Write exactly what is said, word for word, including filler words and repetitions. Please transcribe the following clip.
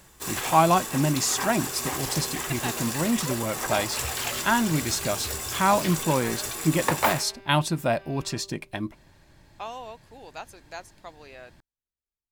We highlight the many strengths that autistic people can bring to the workplace, and we discuss how employers can get the best out of their autistic employees. Oh, cool. That's a, that's probably a